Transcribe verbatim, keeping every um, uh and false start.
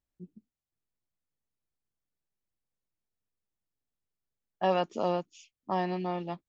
Evet, evet. Aynen öyle.